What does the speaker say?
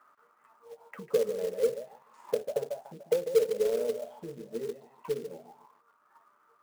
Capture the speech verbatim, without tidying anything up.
Tout comme la lettre, sa partie inférieure soulevait toujours.